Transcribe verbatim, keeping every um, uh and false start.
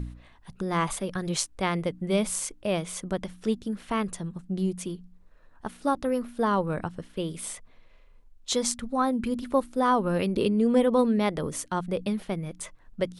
At last I understand that this is but a fleeting phantom of beauty, a fluttering flower of a face, just one beautiful flower in the innumerable meadows of the infinite, but